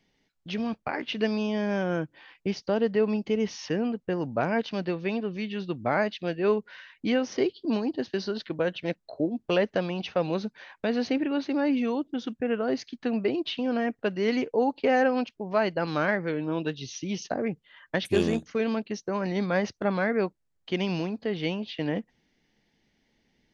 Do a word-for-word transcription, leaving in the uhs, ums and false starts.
de uma parte da minha história de eu me interessando pelo Batman, de eu vendo vídeos do Batman, de eu... e eu sei que muitas pessoas que o Batman é completamente famoso, mas eu sempre gostei mais de outros super-heróis que também tinham na época dele, ou que eram, tipo, vai, da Marvel e não da D C, sabe? Acho que eu Sim. sempre fui numa questão ali mais pra Marvel, que nem muita gente, né?